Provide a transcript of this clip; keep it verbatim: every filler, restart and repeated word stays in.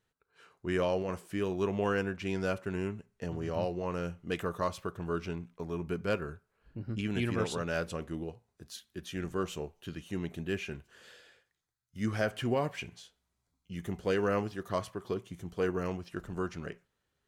We all want to feel a little more energy in the afternoon, and we mm-hmm. all want to make our cost per conversion a little bit better. Mm-hmm. Even if universal. You don't run ads on Google, it's it's universal to the human condition. You have two options. You can play around with your cost per click. You can play around with your conversion rate.